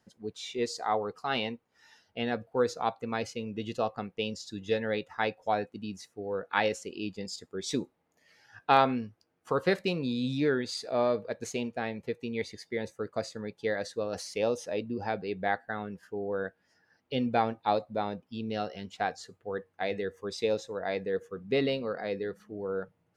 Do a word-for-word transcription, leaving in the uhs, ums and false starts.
which is our client, and of course optimizing digital campaigns to generate high quality leads for I S A agents to pursue. Um, for fifteen years of, at the same time, fifteen years experience for customer care as well as sales, I do have a background for inbound, outbound email and chat support, either for sales or either for billing or either for